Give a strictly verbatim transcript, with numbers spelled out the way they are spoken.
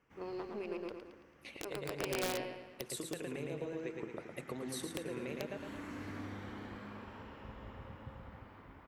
un minuto. Eh, el super mega poder, disculpa, es como el super mega